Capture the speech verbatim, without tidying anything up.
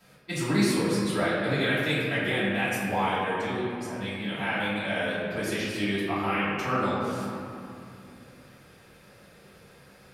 It's resources, right? I think and I think, again, that's why they're doing this. I think, you know, having, uh, PlayStation Studios behind Returnal